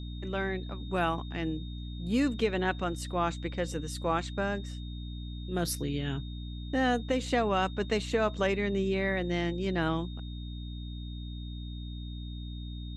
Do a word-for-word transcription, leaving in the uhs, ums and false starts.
learn well, and you've given up on squash because of the squash bugs? Mostly, yeah. Uh, they show up, but they show up later in the year, and then, you know,